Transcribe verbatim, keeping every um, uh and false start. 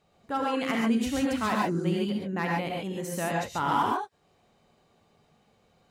Go in and literally type lead magnet in the search bar.